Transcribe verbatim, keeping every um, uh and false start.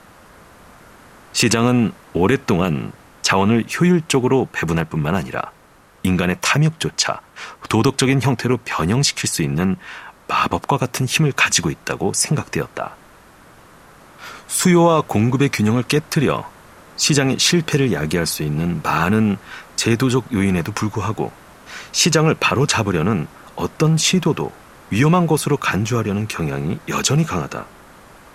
시장은 오랫동안 자원을 효율적으로 배분할 뿐만 아니라 인간의 탐욕조차 도덕적인 형태로 변형시킬 수 있는 마법과 같은 힘을 가지고 있다고 생각되었다. 수요와 공급의 균형을 깨트려 시장의 실패를 야기할 수 있는 많은 제도적 요인에도 불구하고 시장을 바로 잡으려는 어떤 시도도 위험한 것으로 간주하려는 경향이 여전히 강하다.